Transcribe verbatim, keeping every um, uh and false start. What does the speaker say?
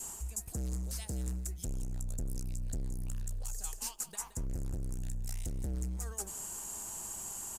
Watch out, that murder.